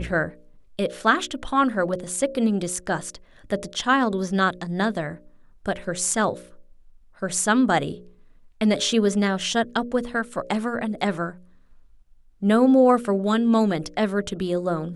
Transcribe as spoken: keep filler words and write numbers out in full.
her. It flashed upon her with a sickening disgust that the child was not another, but herself, her somebody, and that she was now shut up with her forever and ever, no more for one moment ever to be alone.